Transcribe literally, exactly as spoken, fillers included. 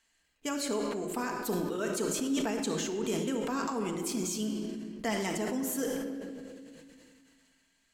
要求补发总额九千一百九十五点六八澳元的欠薪，但两家公司